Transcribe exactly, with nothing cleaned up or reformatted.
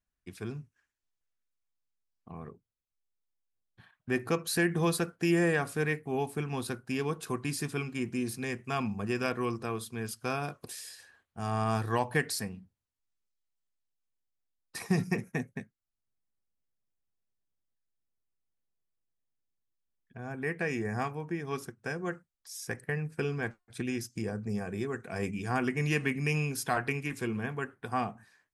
की फिल्म। और wake up set हो सकती है, या फिर एक वो फिल्म हो सकती है, वो छोटी सी फिल्म की थी, इसने इतना मजेदार रोल था उसमें इसका, आ, रॉकेट सिंह। हाँ लेट आई है, हाँ वो भी हो सकता है, बट सेकंड फिल्म एक्चुअली इसकी याद नहीं आ रही है, बट आएगी हाँ। लेकिन ये बिगनिंग स्टार्टिंग की फिल्म है, बट हाँ